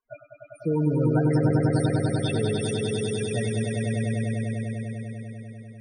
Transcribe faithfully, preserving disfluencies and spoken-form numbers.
Formula